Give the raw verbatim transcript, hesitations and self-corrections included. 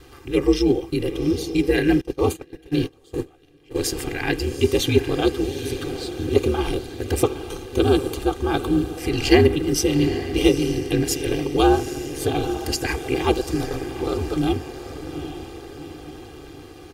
للرجوع إلى تونس إذا لم تتوفر الإمكانية الحصول على جواز سفر عادي لتسوية وضعته في تونس. لكن مع هذا اتفق تمام الاتفاق معكم في الجانب الإنساني لهذه المسألة، وفعلا تستحق إعادة النظر وربما